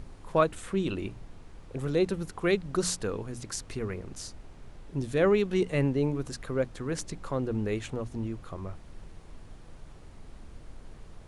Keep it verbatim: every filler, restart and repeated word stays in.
quite freely and related with great gusto his experience, invariably ending with his characteristic condemnation of the newcomer.